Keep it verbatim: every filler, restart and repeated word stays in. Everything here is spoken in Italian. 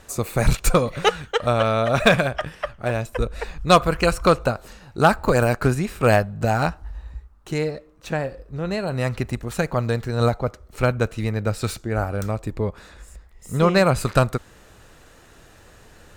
sofferto uh, adesso. No, perché ascolta, l'acqua era così fredda che, cioè, non era neanche tipo, sai quando entri nell'acqua fredda ti viene da sospirare, no? Tipo, sì. Non era soltanto